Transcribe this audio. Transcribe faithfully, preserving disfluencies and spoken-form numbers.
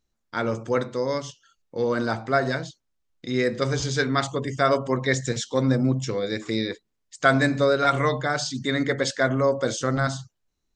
a los puertos o en las playas, y entonces es el más cotizado porque se esconde mucho, es decir, están dentro de las rocas y tienen que pescarlo personas